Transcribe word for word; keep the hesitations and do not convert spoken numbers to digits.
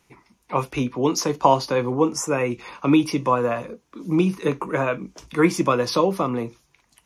of people, once they've passed over, once they are meted by their, meet, uh, um, greeted by their soul family,